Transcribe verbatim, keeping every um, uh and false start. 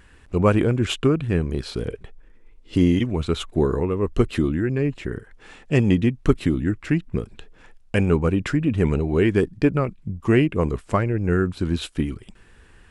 Nobody understood him, he said. He was a squirrel of a peculiar nature, and needed peculiar treatment, and nobody treated him in a way that did not grate on the finer nerves of his feeling.